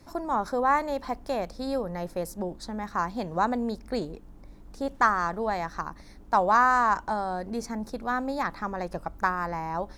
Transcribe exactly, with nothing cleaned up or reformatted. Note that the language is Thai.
คุณหมอคือว่าในแพ็กเกจที่อยู่ใน Facebook ใช่ไหมคะเห็นว่ามันมีกรีดที่ตาด้วยอะค่ะแต่ว่าเอ่อดิฉันคิดว่าไม่อยากทำอะไรเกี่ยวกับตาแล้ว